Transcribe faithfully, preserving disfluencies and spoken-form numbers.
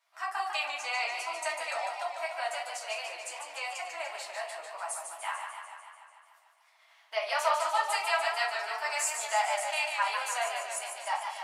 카카오 게임즈의 이 성장률이 어떻게까지 또 진행이 될지 함께 체크해보시면 좋을 것 같습니다. 네, 이어서 두 번째 기업 만나보도록 하겠습니다. 에스케이 바이오사이언스입니다.